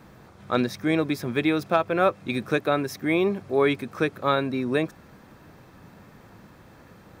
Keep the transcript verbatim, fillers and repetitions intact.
On the screen will be some videos popping up. You could click on the screen, or you could click on the link